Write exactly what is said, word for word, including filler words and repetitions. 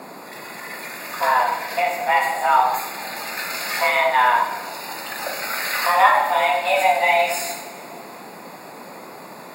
uh, San Sebastian Hall. And uh, another thing, even these